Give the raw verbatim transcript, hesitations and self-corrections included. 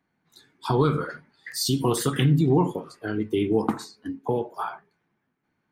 However, see also Andy Warhol's early day works and pop art.